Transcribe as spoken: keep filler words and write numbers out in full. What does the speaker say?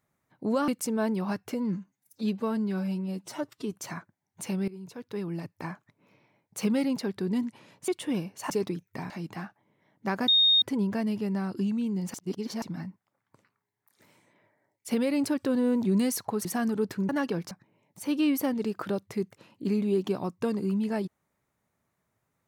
우아했지만 여하튼 이번 여행의 첫 기차 제메링 철도에 올랐다. 제메링 철도는 최초의 사제도 있다. 사이다. 나 같은 인간에게나 의미 있는 사실이지만 제메링 철도는 유네스코 유산으로 등단하기 결정. 세계유산들이 그렇듯 인류에게 어떤 의미가